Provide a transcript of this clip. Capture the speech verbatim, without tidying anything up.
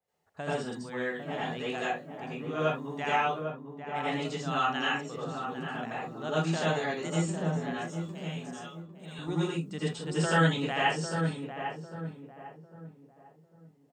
cousins where yeah, they got they grew up, moved out, and they just know I'm not supposed to come back. Love each other, and this is okay. So you know, really discerning if that's discerning if that's discerning.